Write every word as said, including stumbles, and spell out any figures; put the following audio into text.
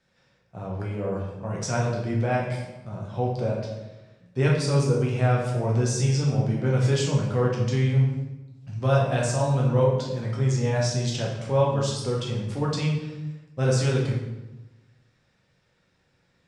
Uh, we are, are excited to be back. Uh, hope that the episodes that we have for this season will be beneficial and encouraging to you. But as Solomon wrote in Ecclesiastes chapter twelve, verses thirteen and fourteen, let us hear the